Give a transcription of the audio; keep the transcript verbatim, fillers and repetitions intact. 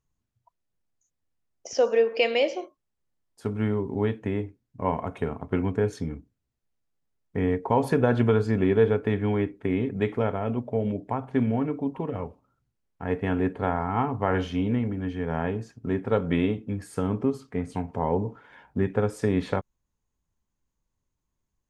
Sobre o que mesmo? Sobre o, o E T. Ó, aqui, ó. A pergunta é assim, ó. É, qual cidade brasileira já teve um E T declarado como patrimônio cultural? Aí tem a letra A, Varginha, em Minas Gerais. Letra B, em Santos, que é em São Paulo. Letra C,